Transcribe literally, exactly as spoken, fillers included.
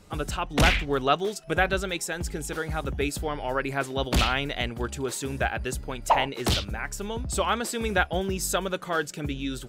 on the top left were levels, but that doesn't make sense considering how the base form already has a level nine, and we're to assume that at this point ten is the maximum. So I'm assuming that only some of the cards can be used